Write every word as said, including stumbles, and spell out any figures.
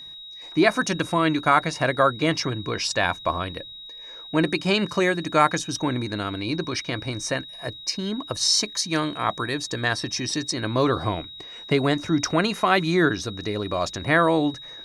The effort to define Dukakis had a gargantuan Bush staff behind it. When it became clear that Dukakis was going to be the nominee, the Bush campaign sent a team of six young operatives to Massachusetts in a motorhome. They went through twenty-five years of the Daily Boston Herald,